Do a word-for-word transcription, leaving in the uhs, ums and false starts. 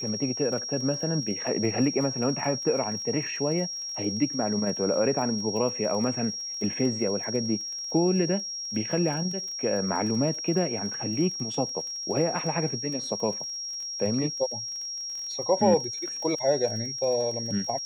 لما تيجي تقرا كتاب مثلا بيخ... بيخليك ايه مثلا لو انت حابب تقرا عن التاريخ شويه هيديك معلومات، ولا قريت عن الجغرافيا او مثلا الفيزياء والحاجات دي، كل ده بيخلي عندك آه، معلومات كده يعني تخليك مثقف، وهي احلى حاجه في الدنيا الثقافه. اكيد فاهمني؟ طبعا. الثقافه امم بتفيد في كل حاجه، يعني انت لما امم بتتعامل